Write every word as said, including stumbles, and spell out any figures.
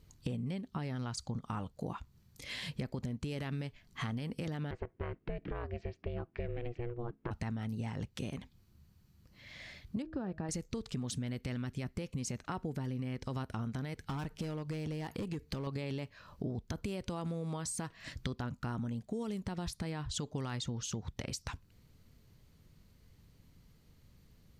ennen ajanlaskun alkua. Ja kuten tiedämme, hänen elämänsä päättyi traagisesti jo kymmenisen vuotta tämän jälkeen. Nykyaikaiset tutkimusmenetelmät ja tekniset apuvälineet ovat antaneet arkeologeille ja egyptologeille uutta tietoa muun muassa Tutankhamonin kuolintavasta ja sukulaisuussuhteista.